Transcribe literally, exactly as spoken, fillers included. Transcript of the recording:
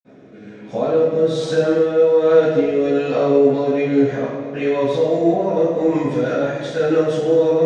خلق السماوات والأرض بالحق وصوركم فأحسن صوركم